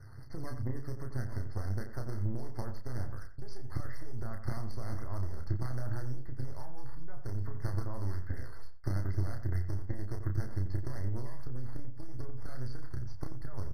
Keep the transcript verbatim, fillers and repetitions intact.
Select Vehicle Protection Plan that covers more parts than ever. Visit carshield.com slash audio to find out how you can pay almost nothing for covered auto repairs. Drivers who activate this Vehicle Protection Plan will also receive free roadside assistance, free towing,